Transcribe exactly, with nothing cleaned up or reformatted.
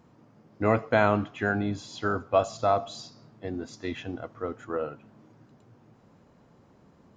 Northbound journeys serve bus stops in the Station Approach Road.